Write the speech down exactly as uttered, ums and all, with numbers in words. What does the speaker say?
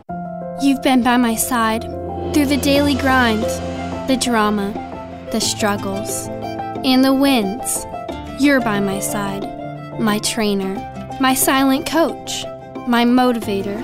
You've been by my side through the daily grind, the drama, the struggles, and the wins. You're by my side, my trainer, my silent coach, my motivator.